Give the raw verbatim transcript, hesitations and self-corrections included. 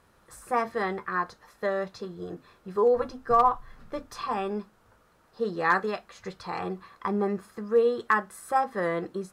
seven add thirteen. You've already got the ten here, the extra ten, and then three add seven is